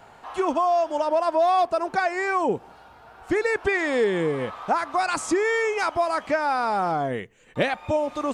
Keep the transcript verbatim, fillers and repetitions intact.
Que o Rômulo, a bola volta, não caiu. Felipe, agora sim a bola cai. É ponto do